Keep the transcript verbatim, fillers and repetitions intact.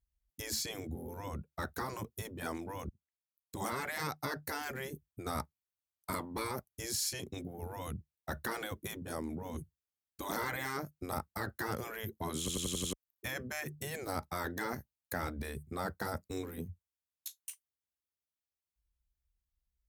Isingwu Road, Akanu Ibiam Road, tụgharịa aka nri na Aba Isingwu Road, Akanu Ibiam Road, tụgharịa na aka nri ọzọ. Ebe ị na-aga ka dị n'aka nri.